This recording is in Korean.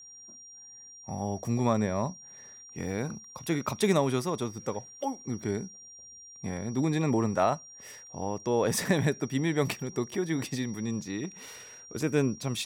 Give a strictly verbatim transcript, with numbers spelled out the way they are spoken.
어, 궁금하네요. 예, 갑자기 갑자기 나오셔서 저도 듣다가 어 이렇게 예 누군지는 모른다. 어, 또 에스엠에 또 비밀 병기로 또 키워주고 계신 분인지 어쨌든 참.